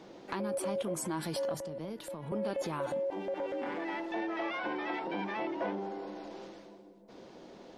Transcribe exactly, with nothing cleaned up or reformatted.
Einer Zeitungsnachricht aus der Welt vor hundert Jahren.